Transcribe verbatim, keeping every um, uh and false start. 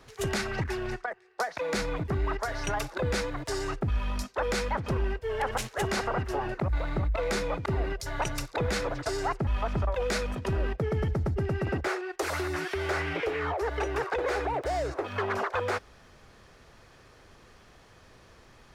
Fresh, fresh like